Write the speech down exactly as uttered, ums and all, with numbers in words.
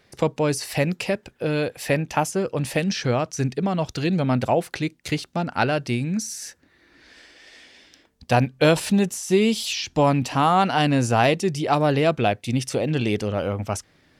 Pop Boys Fancap, äh, Fan-Tasse und Fanshirt sind immer noch drin. Wenn man draufklickt, kriegt man allerdings... Dann öffnet sich spontan eine Seite, die aber leer bleibt, die nicht zu Ende lädt oder irgendwas.